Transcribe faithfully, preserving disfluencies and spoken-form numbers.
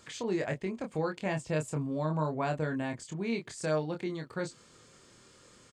Actually, I think the forecast has some warmer weather next week. So look in your crystal